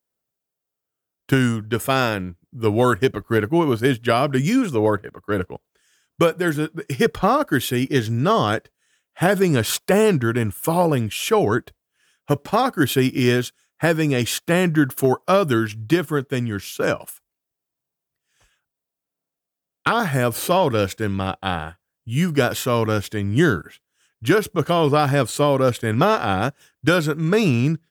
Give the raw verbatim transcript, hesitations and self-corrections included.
to define the word hypocritical. It was his job to use the word hypocritical. But there's a hypocrisy is not having a standard and falling short. Hypocrisy is having a standard for others different than yourself. I have sawdust in my eye. You've got sawdust in yours. Just because I have sawdust in my eye doesn't mean